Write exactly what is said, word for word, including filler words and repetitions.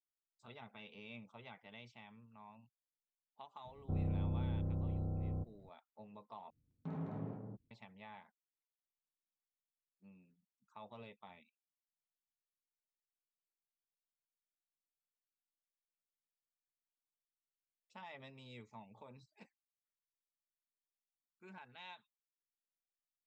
เขาอยากไปเองเขาอยากจะได้แชมป์น้องเพราะเขารู้อยู่แล้วว่าถ้าเขาอยู่ลิเวอร์พูลอ่ะองค์ประกอบได้แชมป์ยากอืมเขาก็เลยไปใช่มันมีอยู่สองคนคือหันหน้า